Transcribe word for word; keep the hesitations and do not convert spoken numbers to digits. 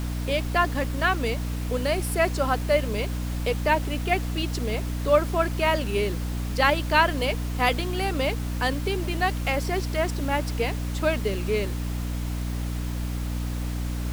एकटा घटनामे उन्नैस सए चौहत्तरि मे एकटा क्रिकेट पिचमे तोड़फोड़ कयल गेल जाहि कारणे हेडिंग्लेमे अन्तिम दिनक एशेज टेस्ट मैचकेँ छोड़ि देल गेल।